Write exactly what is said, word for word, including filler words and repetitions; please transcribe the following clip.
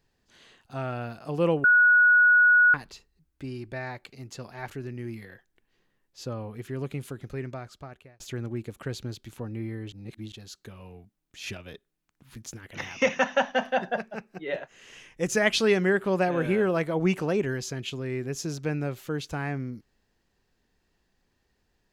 Uh, a little not be back until after the new year. So if you're looking for Complete Unbox podcast during the week of Christmas before New Year's, maybe just go shove it. It's not going to happen. Yeah. It's actually a miracle that yeah. we're here like a week later, essentially. This has been the first time